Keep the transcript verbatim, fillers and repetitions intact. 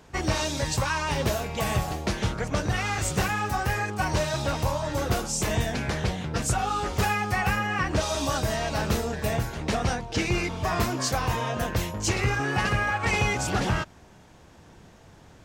Let's try it again. 'Cause my last time on earth I lived a whole world of sin. I'm so glad that I know more than I knew then. Gonna keep on trying until I reach my